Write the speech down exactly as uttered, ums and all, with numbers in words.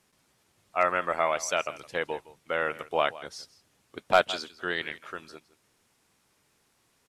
I remember how I sat on the table, there in the blackness, with patches of green and crimson.